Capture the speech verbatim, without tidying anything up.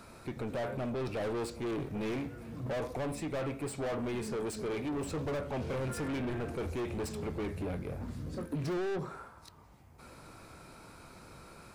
कि contact numbers, drivers के name और कौन सी गाड़ी किस वार्ड में ये सर्विस करेगी, वो सब बड़ा कॉम्प्रहेंसिवली मेहनत करके एक लिस्ट प्रिपेयर किया गया है। जो